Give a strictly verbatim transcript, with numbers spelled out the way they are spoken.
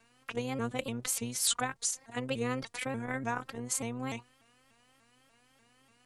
Clean all the empty scraps and began to throw her back in the same way.